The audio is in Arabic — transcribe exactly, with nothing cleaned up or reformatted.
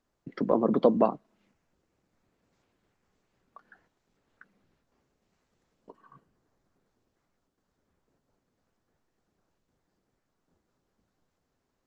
تبقى مربوطة ببعض.